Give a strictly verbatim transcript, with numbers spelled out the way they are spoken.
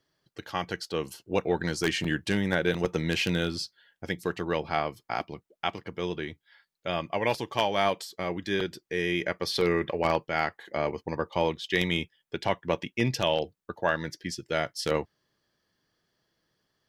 the context of what organization you're doing that in, what the mission is, I think for it to really have applic- applicability. Um, I would also call out, uh, we did a episode a while back uh, with one of our colleagues, Jamie, that talked about the Intel requirements piece of that. So